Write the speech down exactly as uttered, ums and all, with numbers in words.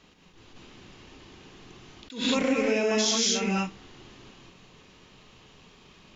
тупорылая машина